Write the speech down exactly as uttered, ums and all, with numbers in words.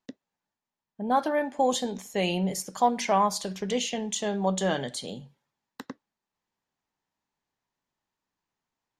Another important theme is the contrast of tradition to modernity.